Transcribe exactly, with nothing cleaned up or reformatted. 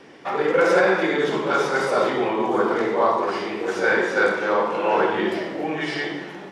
Dei presenti che risulta essere stati uno, due, tre, quattro, cinque, sei, sette, otto, nove, dieci, undici